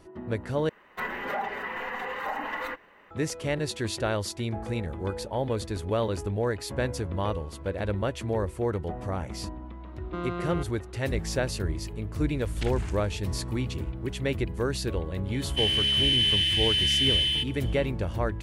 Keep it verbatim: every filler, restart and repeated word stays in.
McCullen. This canister-style steam cleaner works almost as well as the more expensive models but at a much more affordable price. It comes with ten accessories, including a floor brush and squeegee, which make it versatile and useful for cleaning from floor to ceiling, even getting to hard